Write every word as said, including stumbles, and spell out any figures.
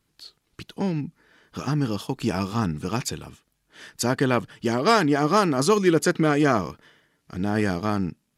פתאום ראה מרחוק יערן ורץ אליו. צעק אליו, יערן, יערן, עזור לי לצאת מהיער. ענה יערן,